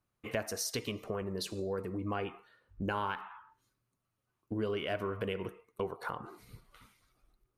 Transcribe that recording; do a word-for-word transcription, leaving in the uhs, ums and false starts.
that's a sticking point in this war that we might not really ever have been able to overcome.